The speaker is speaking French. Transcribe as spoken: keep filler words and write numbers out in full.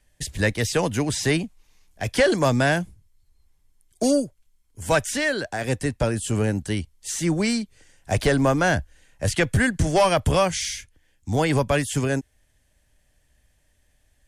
Puis la question, Joe, c'est à quel moment, où va-t-il arrêter de parler de souveraineté? Si oui, à quel moment? Est-ce que plus le pouvoir approche, moins il va parler de souveraineté?